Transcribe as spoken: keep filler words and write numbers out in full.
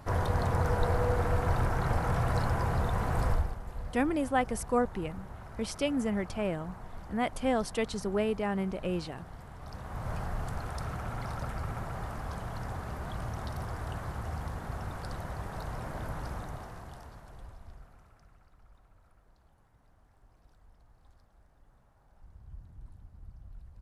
Germany's like a scorpion. Her sting's in her tail, and that tail stretches away down into Asia.